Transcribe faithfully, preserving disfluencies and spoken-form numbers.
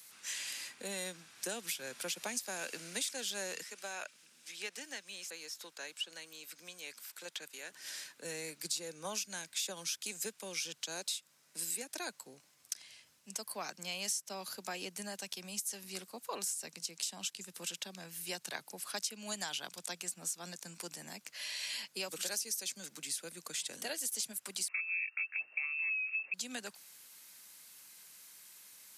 Dobrze, proszę Państwa, myślę, że chyba jedyne miejsce jest tutaj, przynajmniej w gminie w Kleczewie, gdzie można książki wypożyczać w wiatraku. Dokładnie. Jest to chyba jedyne takie miejsce w Wielkopolsce, gdzie książki wypożyczamy w wiatraku, w chacie młynarza, bo tak jest nazwany ten budynek. I oprócz... Bo teraz jesteśmy w Budzisławiu Kościelnym. Teraz jesteśmy w Budzisławiu. Widzimy do...